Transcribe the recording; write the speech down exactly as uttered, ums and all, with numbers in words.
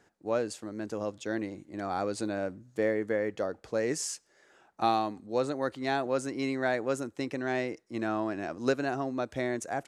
was from a mental health journey. You know, I was in a very, very dark place. Um, wasn't working out, wasn't eating right, wasn't thinking right, you know, and living at home with my parents. After